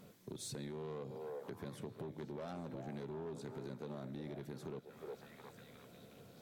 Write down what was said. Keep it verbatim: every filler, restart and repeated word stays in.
o senhor defensor Pouco Eduardo, generoso, representando uma amiga defensora